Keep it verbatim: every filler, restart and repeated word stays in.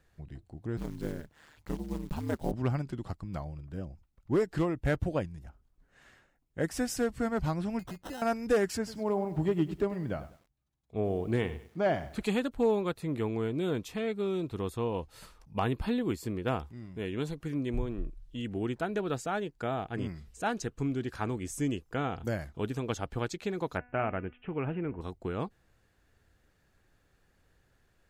경우도 있고 그래서 이제 결국은 판매 거부를 하는 때도 가끔 나오는데요. 왜 그럴 배포가 있느냐? 엑스에스에프엠의 방송을 듣지 않았는데 엑스에스몰에 오는 고객이 있기 때문입니다. 어, 네. 네. 특히 헤드폰 같은 경우에는 최근 들어서 많이 팔리고 있습니다. 음. 네, 유면상 피디님은 이 몰이 딴 데보다 싸니까, 아니, 음. 싼 제품들이 간혹 있으니까, 네. 어디선가 좌표가 찍히는 것 같다라는 추측을 하시는 것 같고요.